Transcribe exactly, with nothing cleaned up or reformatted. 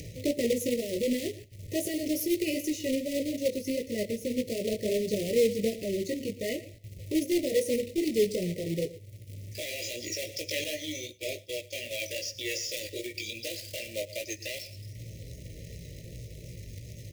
ਤੋਂ ਪਹਿਲੇ ਸਵਾਲ ਦੇ ਨਾਲ। ਤਾਂ ਸਾਨੂੰ ਦੱਸੋ ਕਿ ਇਸ ਸ਼ਨੀਵਾਰ ਨੂੰ ਜੋ ਤੁਸੀਂ ਐਥਲੈਟਿਕਸ ਦਾ ਮੁਕਾਬਲਾ ਕਰਨ ਜਾ ਰਹੇ ਹੋ, ਜਿਹਦਾ ਆਯੋਜਨ ਕੀਤਾ ਹੈ, ਉਸ ਦੇ ਬਾਰੇ ਸਾਨੂੰ ਥੋੜ੍ਹੀ ਜਿਹੀ ਜਾਣਕਾਰੀ ਦਿਓ। ਹਾਂਜੀ, ਸਭ ਤੋਂ ਪਹਿਲਾਂ ਹੀ ਬਹੁਤ ਬਹੁਤ ਧੰਨਵਾਦ ਐਸ ਪੀ ਐਸ ਪੂਰੀ ਟੀਮ ਦਾ, ਸਾਨੂੰ ਮੌਕਾ ਦਿੱਤਾ।